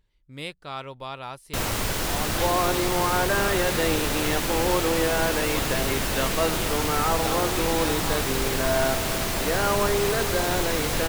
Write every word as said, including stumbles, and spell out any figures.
में कारोबार आसेआ